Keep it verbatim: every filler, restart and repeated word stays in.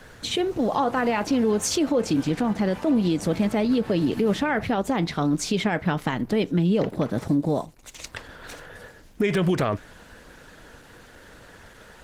宣布澳大利亚进入气候紧急状态的动议，昨天在议会以六十二票赞成、七十二票反对，没有获得通过。内政部长